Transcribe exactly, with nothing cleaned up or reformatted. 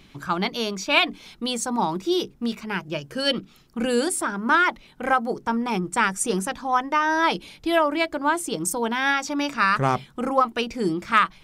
ของเขานั่นเองเช่นมีสมองที่มีขนาดใหญ่ขึ้นหรือสามารถระบุตำแหน่งจากเสียงสะท้อนได้ที่เราเรียกกันว่าเสียงโซน่าใช่ไหมคะครับรวมไปถึงค่ะ